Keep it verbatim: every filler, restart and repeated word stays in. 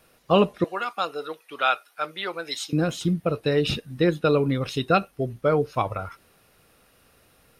El programa de doctorat en biomedicina s'imparteix des de la Universitat Pompeu Fabra.